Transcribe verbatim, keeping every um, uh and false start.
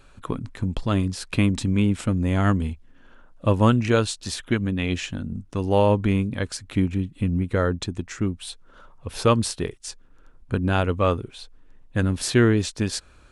complaints came to me from the Army of unjust discrimination, the law being executed in regard to the troops of some states, but not of others, and of serious dis